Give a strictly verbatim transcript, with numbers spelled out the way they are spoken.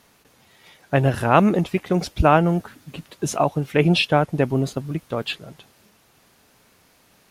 Eine Rahmenentwicklungsplanung gibt es auch in Flächenstaaten der Bundesrepublik Deutschland.